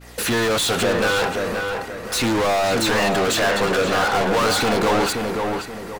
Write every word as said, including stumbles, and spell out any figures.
Furiosa Dreadnought to uh, turn into a Chaplain Dreadnought. I was gonna go with